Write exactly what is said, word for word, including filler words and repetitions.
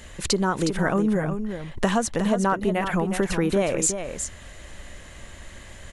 did not leave her own room. The husband had not been at home for three days.